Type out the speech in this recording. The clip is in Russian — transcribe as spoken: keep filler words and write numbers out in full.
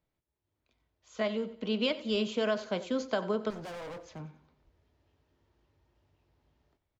Салют, привет, я еще раз хочу с тобой поздороваться.